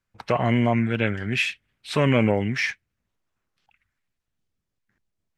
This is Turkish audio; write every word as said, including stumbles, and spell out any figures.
Çok da anlam verememiş. Sonra ne olmuş?